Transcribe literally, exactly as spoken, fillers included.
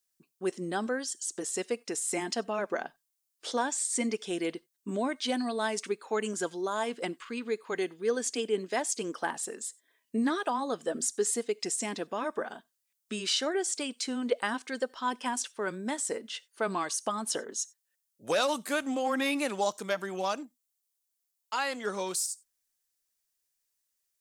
with numbers specific to Santa Barbara, plus syndicated, more generalized recordings of live and pre-recorded real estate investing classes, not all of them specific to Santa Barbara. Be sure to stay tuned after the podcast for a message from our sponsors. Well, good morning and welcome everyone. I am your host,